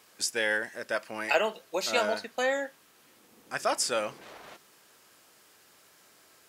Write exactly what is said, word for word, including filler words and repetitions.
was there at that point. I don't. Was she uh, on multiplayer? I thought so.